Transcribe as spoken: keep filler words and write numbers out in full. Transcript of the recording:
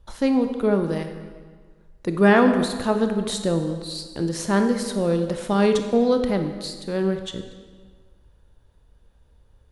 Nothing would grow there. The ground was covered with stones, and the sandy soil defied all attempts to enrich it.